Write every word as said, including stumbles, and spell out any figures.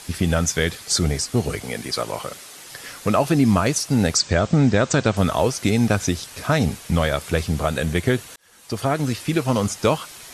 die Finanzwelt zunächst beruhigen in dieser Woche. Und auch wenn die meisten Experten derzeit davon ausgehen, dass sich kein neuer Flächenbrand entwickelt, so fragen sich viele von uns doch,